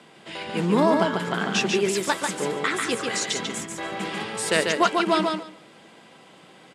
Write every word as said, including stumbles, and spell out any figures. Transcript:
Your mobile plan should be as flexible as your questions. Search what you want,